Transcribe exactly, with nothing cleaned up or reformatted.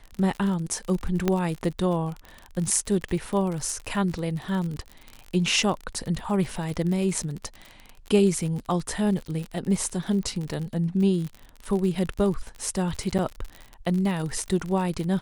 My aunt opened wide the door and stood before us, candle in hand, in shocked and horrified amazement, gazing alternately at Mister Huntingdon and me, for we had both started up, and now stood wide enough